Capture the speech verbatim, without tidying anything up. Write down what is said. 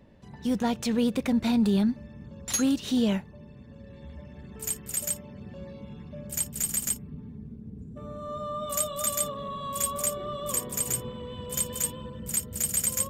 You'd like to read the compendium? Read here.